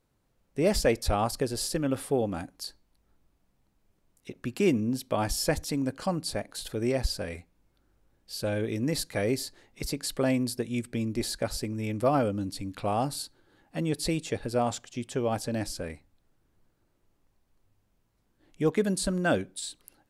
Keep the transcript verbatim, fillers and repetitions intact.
The essay task has a similar format. It begins by setting the context for the essay. So in this case, it explains that you've been discussing the environment in class and your teacher has asked you to write an essay. You're given some notes,